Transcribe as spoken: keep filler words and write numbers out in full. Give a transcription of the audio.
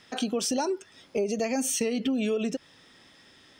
কি করছিলাম, এই যে দেখেন সেই টু ইওলিতে